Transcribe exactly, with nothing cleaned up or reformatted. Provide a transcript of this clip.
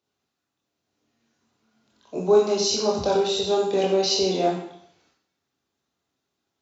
убойная сила второй сезон первая серия